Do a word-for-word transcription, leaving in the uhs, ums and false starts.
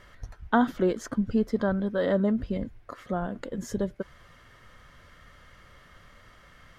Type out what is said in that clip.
Athletes competed under the Olympic flag instead of the